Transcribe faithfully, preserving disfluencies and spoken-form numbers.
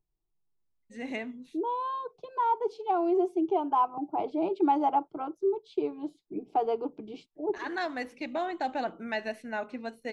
Gemos. Não, que nada, tinha uns assim que andavam com a gente, mas era por outros motivos, em fazer grupo de estudo. Ah, não, mas que bom então, pela... mas é sinal que você